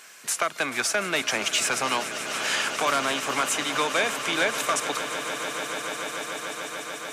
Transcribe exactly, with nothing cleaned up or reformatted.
Startem wiosennej części sezonu. Pora na informacje ligowe. W Pile trwa spotkanie.